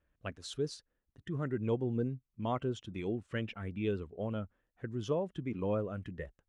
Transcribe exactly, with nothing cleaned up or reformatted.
Like the Swiss, the two hundred noblemen, martyrs to the old French ideas of honor, had resolved to be loyal unto death.